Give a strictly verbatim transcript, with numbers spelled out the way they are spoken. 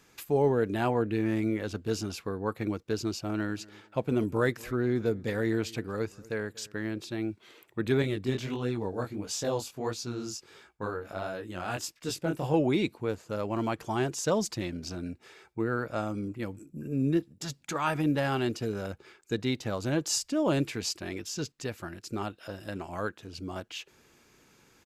forward, now we're doing as a business, we're working with business owners, helping them break through the barriers to growth that they're experiencing. We're doing it digitally. We're working with sales forces. We're, uh, you know, I just spent the whole week with uh, one of my clients' sales teams, and we're, um, you know, n- just driving down into the, the details. And it's still interesting. It's just different. It's not a, an art as much.